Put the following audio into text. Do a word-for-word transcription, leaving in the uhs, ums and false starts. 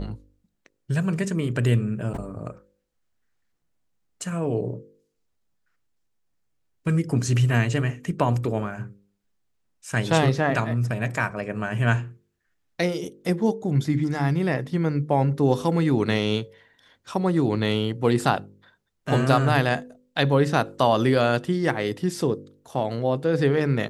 แล้วมันก็จะมีประเด็นเอ่อเจ้ามันมีกลุ่ม ซี พี ไนน์ ใช่ไหมที่ปลอมตัวมาใส่ใช่ชุดใช่ไอดำใส่หน้ากากอะไรกันมาใช่ไหมไอไอพวกกลุ่ม ซี พี ไนน์ นน์นี่แหละที่มันปลอมตัวเข้ามาอยู่ในเข้ามาอยู่ในบริษัทผอ่มจำได้แล้วาไอบริษัทต่อเรือที่ใหญ่ที่สุดของ Water Seven เนี่ย